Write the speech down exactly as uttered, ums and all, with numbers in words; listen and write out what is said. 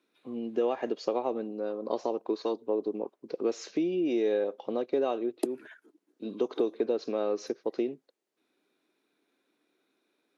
إمم، ده واحد بصراحة من من أصعب الكورسات برضه الموجودة، بس في قناة كده على اليوتيوب لدكتور كده اسمها سيف فطين.